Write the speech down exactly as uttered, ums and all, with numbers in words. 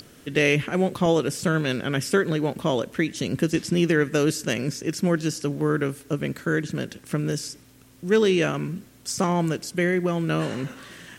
today. I won't call it a sermon, and I certainly won't call it preaching, because it's neither of those things. It's more just a word of, of encouragement from this really um, psalm that's very well known.